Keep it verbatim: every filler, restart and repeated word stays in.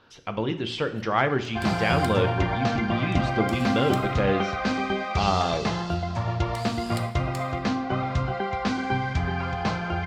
I believe there's certain drivers you can download where you can use the Wiimote because uh,